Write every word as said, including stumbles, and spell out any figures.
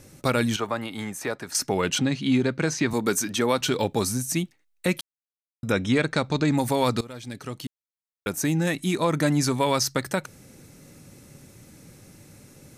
paraliżowanie inicjatyw społecznych i represje wobec działaczy opozycji, ekipa Gierka podejmowała doraźne kroki operacyjne i organizowała spektakle